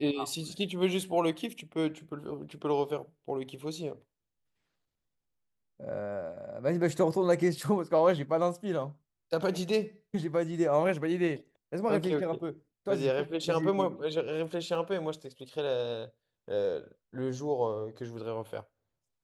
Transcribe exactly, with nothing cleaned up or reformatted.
Et si, si tu veux juste pour le kiff, tu peux, tu peux le, tu peux le refaire pour le kiff aussi, hein. Euh, Vas-y, bah, je te retourne la question parce qu'en vrai, j'ai pas d'inspi là. T'as pas d'idée? J'ai pas d'idée. En vrai, j'ai pas d'idée. Laisse-moi Ok, réfléchir un ok. peu. Toi, Vas-y, c'est quoi réfléchis un peu, moi, j'ai- je réfléchis un peu et moi je t'expliquerai la- la- le jour euh, que je voudrais refaire.